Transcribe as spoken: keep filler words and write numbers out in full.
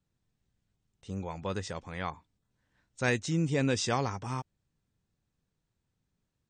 听广播的小朋友，在今天的小喇叭